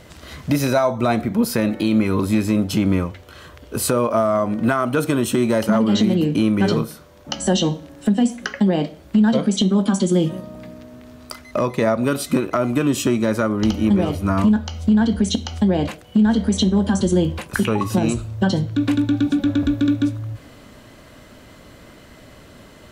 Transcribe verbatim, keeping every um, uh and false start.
This is how blind people send emails using Gmail. So um, now I'm just going to show you guys how we read emails. Button. Social from Facebook and read. United huh? Christian Broadcasters League. Okay, I'm gonna I'm gonna show you guys how we read emails now. Uni United Christian and read. United Christian Broadcasters League. So you see. Button.